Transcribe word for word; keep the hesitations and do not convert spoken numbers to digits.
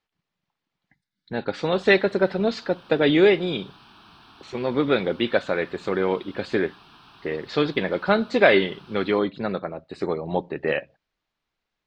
なんかその生活が楽しかったがゆえに、その部分が美化されてそれを活かせるって、正直なんか勘違いの領域なのかなってすごい思ってて、